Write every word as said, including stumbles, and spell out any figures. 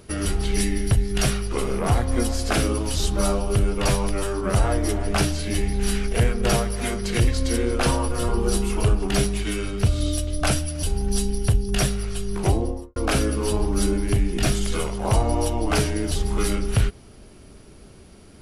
But I can still smell it on her raggedy tee, and I can taste it on her lips when we kissed. Poor little Liddy used to always quit.